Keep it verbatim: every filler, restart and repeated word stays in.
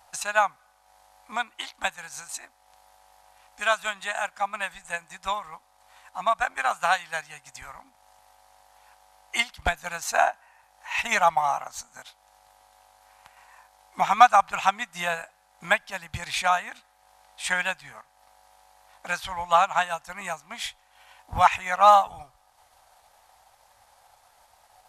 Selam'ın ilk medresesi. Biraz önce Erkam'ın evi dendi, doğru. Ama ben biraz daha ileriye gidiyorum. İlk medrese Hira mağarasıdır. Muhammed Abdülhamid diye Mekkeli bir şair şöyle diyor. Resulullah'ın hayatını yazmış. وَحِرَاءُ